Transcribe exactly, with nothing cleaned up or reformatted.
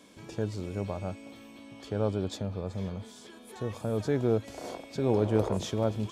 贴纸就把它贴到这个铅盒上面了。就还有这个，这个我觉得很奇怪，